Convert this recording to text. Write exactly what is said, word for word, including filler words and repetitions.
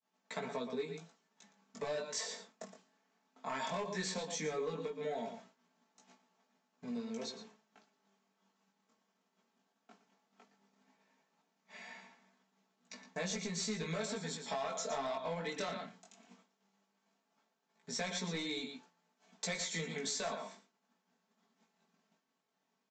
kind of ugly, but I hope this helps you a little bit more than the rest of it. As you can see, the most of his parts are already done. It's actually texturing himself.